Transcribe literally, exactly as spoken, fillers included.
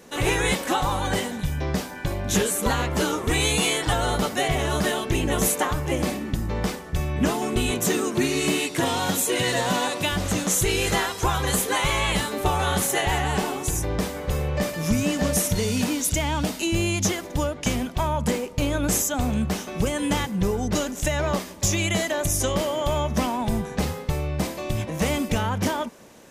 I hear it calling, just like the ringing of a bell. There'll be no stopping, no need to reconsider. Got to see that promised land for ourselves. We were slaves down in Egypt, working all day in the sun, when that no good Pharaoh treated us so